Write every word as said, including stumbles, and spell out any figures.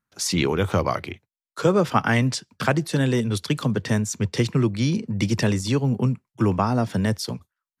C E O der Körber A G. Körber vereint traditionelle Industriekompetenz mit Technologie, Digitalisierung und globaler Vernetzung.